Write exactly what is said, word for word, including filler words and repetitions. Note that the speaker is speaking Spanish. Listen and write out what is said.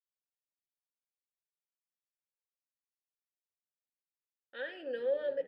Ay, no, a mí